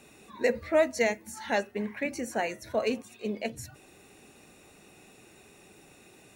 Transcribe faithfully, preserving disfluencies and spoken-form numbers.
The project has been criticized for its inexpensive